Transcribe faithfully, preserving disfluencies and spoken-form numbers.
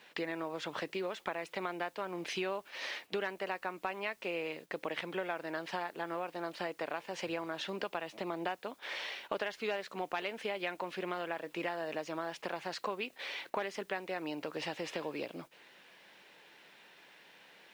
tiene nuevos objetivos. Para este mandato anunció durante la campaña que, que por ejemplo, la ordenanza, la nueva ordenanza de terrazas sería un asunto para este mandato. Otras ciudades como Palencia ya han confirmado la retirada de las llamadas terrazas COVID. ¿Cuál es el planteamiento que se hace este gobierno?